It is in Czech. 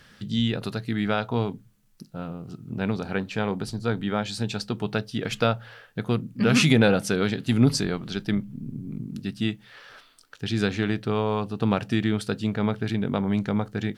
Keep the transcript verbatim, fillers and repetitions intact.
lidí, a to taky bývá jako nejenom zahraničí, ale obecně to tak bývá, že se často potatí až ta jako další mm-hmm. generace, jo, že ti vnuci, jo, protože ty děti, kteří zažili to, toto martyrium s tatínkama, kteří, a maminkama, kteří,